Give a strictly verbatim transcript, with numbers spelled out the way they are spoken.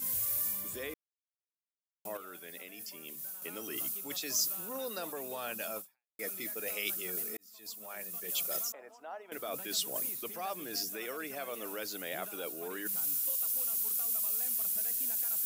They harder than any team in the league, which is rule number one of get people to hate you is just whine and bitch about stuff. And it's not even about this one. The problem is, is they already have on the resume after that Warrior